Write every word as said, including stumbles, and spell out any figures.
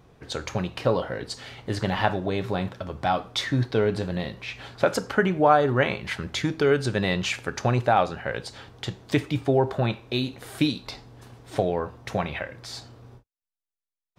or twenty kilohertz is going to have a wavelength of about two thirds of an inch. So that's a pretty wide range, from two thirds of an inch for twenty thousand hertz to fifty-four point eight feet for twenty hertz.